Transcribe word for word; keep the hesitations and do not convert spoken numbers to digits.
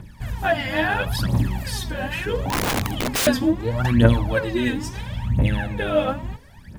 I have something special. You guys will want to know what it is. And, uh,